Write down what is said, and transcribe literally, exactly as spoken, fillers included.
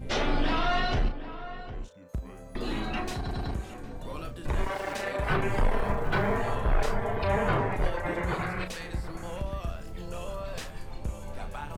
Roll up this